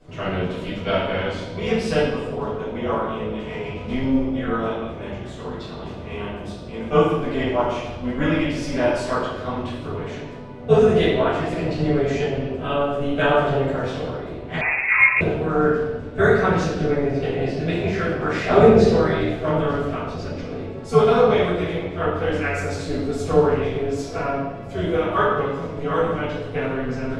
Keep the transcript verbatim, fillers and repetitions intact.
Trying to defeat the bad guys. We have said before that we are in a new era of magic storytelling, and in Oath of the Gatewatch, we really get to see that start to come to fruition. Oath of the Gatewatch is a continuation of the Battle for Zendikar story. And we're very conscious of doing these days and making sure that we're shouting the story from the rooftops, essentially. So another way we're giving our players access to the story is um, through the art book, the Art of Magic Gathering Zendikar.